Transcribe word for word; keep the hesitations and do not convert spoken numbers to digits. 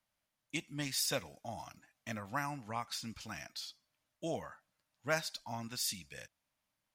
It may settle on and around rocks and plants, or rest on the seabed.